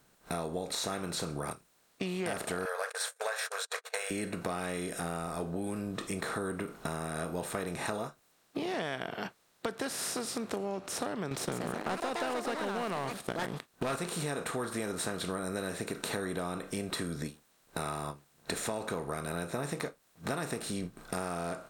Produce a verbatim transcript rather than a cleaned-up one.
uh, Walt Simonson run. Yeah. After like his flesh was decayed by uh, a wound incurred uh, while fighting Hela. Yeah. But this isn't the Walt Simonson run. I thought that was like a one-off thing. Well, I think he had it towards the end of the Simonson run, and then I think it carried on into the uh, DeFalco run, and then I think then I think he uh,